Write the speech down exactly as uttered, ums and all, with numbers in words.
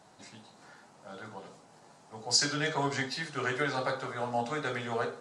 de gourde. Donc on s'est donné comme objectif de réduire les impacts environnementaux et d'améliorer